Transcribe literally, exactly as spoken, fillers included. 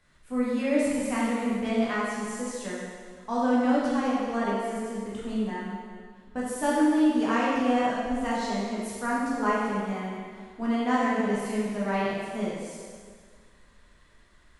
For years Cassandra had been as his sister, although no tie of blood existed between them. But suddenly the idea of possession had sprung to life in him when another had assumed the right as his.